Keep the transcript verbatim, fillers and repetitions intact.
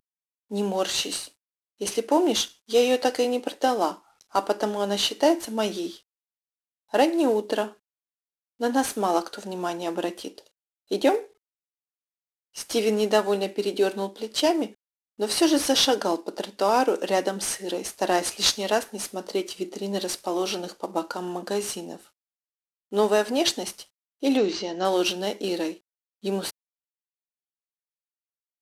Не морщись. Если помнишь, я ее так и не продала, а потому она считается моей. Раннее утро. На нас мало кто внимания обратит. Идем? Стивен недовольно передернул плечами, но все же зашагал по тротуару рядом с Ирой, стараясь лишний раз не смотреть в витрины расположенных по бокам магазинов. Новая внешность – иллюзия, наложенная Ирой. Ему